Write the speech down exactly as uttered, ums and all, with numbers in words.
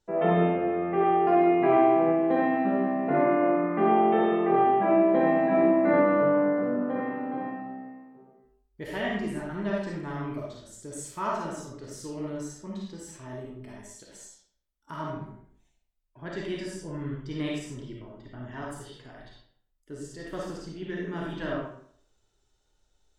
Wir feiern diese Andacht im Namen Gottes, des Vaters und des Sohnes und des Heiligen Geistes. Amen. Heute geht es um die Nächstenliebe und die Barmherzigkeit. Das ist etwas, was die Bibel immer wieder